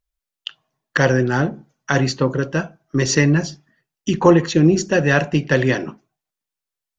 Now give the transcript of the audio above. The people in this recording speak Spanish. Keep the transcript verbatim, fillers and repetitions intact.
Cardenal, aristócrata, mecenas y coleccionista de arte italiano.